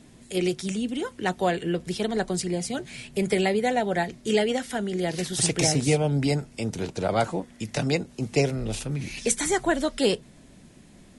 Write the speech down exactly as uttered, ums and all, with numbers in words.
el equilibrio, la cual, lo dijéramos la conciliación entre la vida laboral y la vida familiar de sus o sea, empleados. Que se llevan bien entre el trabajo y también interno en las familias. ¿Estás de acuerdo que